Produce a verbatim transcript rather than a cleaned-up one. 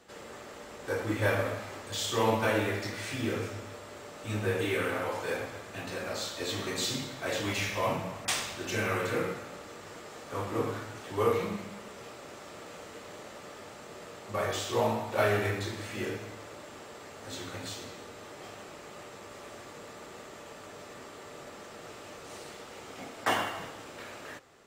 that we have a strong dielectric field in the area of the antennas. As you can see, I switch on the generator. Don't look, it's working by a strong dielectric field, as you can see.